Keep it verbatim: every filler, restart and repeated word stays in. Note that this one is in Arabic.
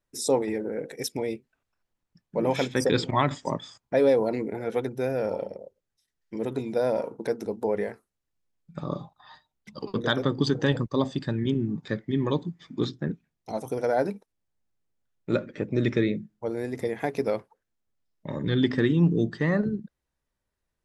الصاوي آه، اسمه ايه؟ ولا هو مش خالد فاكر الصاوي؟ اسمه، عارفه عارفه. ايوه ايوه، انا أنا الراجل ده الراجل ده بجد جبار يعني. اه. وانت الراجل عارف بقى الجزء التاني ده كان طالع فيه كان مين كانت مين مراته في الجزء التاني؟ اعتقد غادة عادل لا، كانت نيللي كريم. ولا نيللي كريم، حاجه كده اه. آه، نيللي كريم، وكان